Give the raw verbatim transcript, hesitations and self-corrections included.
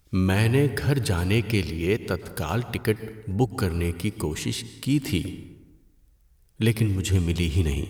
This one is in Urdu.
میں نے گھر جانے کے لیے تتکال ٹکٹ بک کرنے کی کوشش کی تھی لیکن مجھے ملی ہی نہیں۔